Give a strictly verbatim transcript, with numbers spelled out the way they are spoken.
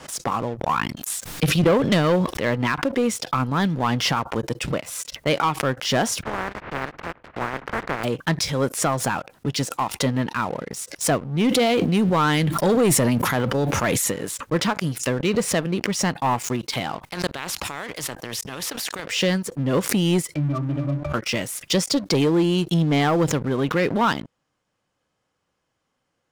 Bottle Wines. If you don't know, they're a Napa-based online wine shop with a twist. They offer just one per day until it sells out, which is often in hours. So new day, new wine, always at incredible prices. We're talking thirty to seventy percent off retail. And the best part is that there's no subscriptions, no fees, and no minimum purchase. Just a daily email with a really great wine.